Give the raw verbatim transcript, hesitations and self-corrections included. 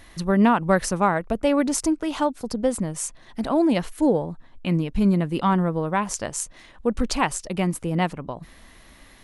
were not works of art, but they were distinctly helpful to business, and only a fool, in the opinion of the Honorable Erastus, would protest against the inevitable.